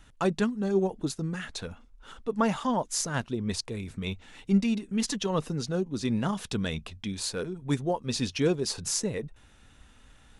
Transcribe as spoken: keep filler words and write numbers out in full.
I don't know what was the matter, but my heart sadly misgave me. Indeed, Mister Jonathan's note was enough to make it do so, with what Missus Jervis had said.